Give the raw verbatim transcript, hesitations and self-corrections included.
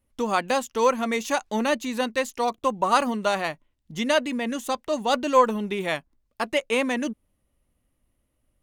ਤੁਹਾਡਾ ਸਟੋਰ ਹਮੇਸ਼ਾ ਉਨ੍ਹਾਂ ਚੀਜ਼ਾਂ 'ਤੇ ਸਟਾਕ ਤੋਂ ਬਾਹਰ ਹੁੰਦਾ ਹੈ ਜਿਨ੍ਹਾਂ ਦੀ ਮੈਨੂੰ ਸਭ ਤੋਂ ਵੱਧ ਲੋੜ ਹੁੰਦੀ ਹੈ ਅਤੇ ਇਹ ਮੈਨੂੰ